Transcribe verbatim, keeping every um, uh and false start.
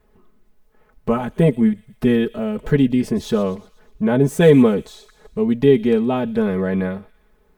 But I think we did a pretty decent show. I didn't say much, but we did get a lot done right now.